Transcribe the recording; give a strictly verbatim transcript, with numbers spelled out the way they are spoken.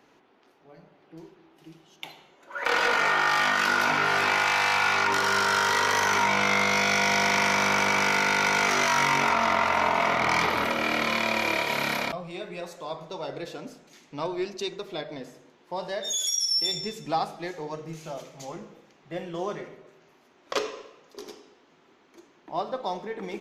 One, two, three, start. Now here we have stopped the vibrations. Now we will check the flatness. For that, take this glass plate over this uh, mold, then lower it. All the concrete mix